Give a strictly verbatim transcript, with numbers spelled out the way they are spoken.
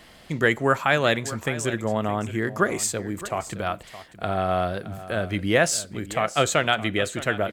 break, we're highlighting some things that are going on here at Grace. So we've talked about uh, uh, V B S. We've talked. Oh, sorry, not V B S. We talked about